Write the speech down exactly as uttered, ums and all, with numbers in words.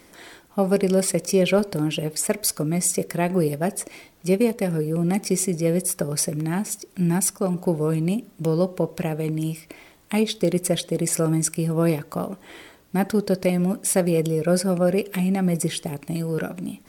Hovorilo sa tiež o tom, že v srbskom meste Kragujevac deviateho júna tisícdeväťstoosemnásť na sklonku vojny bolo popravených aj štyridsaťštyri slovenských vojakov. Na túto tému sa viedli rozhovory aj na medzištátnej úrovni.